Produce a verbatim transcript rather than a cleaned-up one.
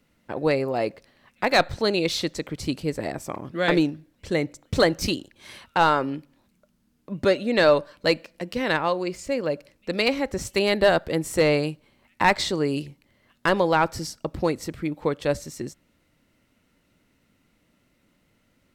way. Like, I got plenty of shit to critique his ass on. Right. I mean, plenty. plenty. Um, but, you know, like, again, I always say, like, the man had to stand up and say, actually, I'm allowed to appoint Supreme Court justices.